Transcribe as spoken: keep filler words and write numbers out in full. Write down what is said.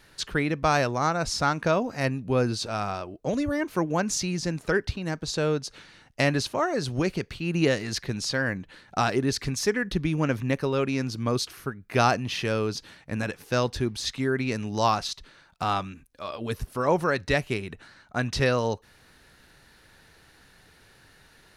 It's created by Alana Sanko and was uh, only ran for one season, thirteen episodes. And as far as Wikipedia is concerned, uh, it is considered to be one of Nickelodeon's most forgotten shows, and that it fell to obscurity and lost um, uh, with for over a decade until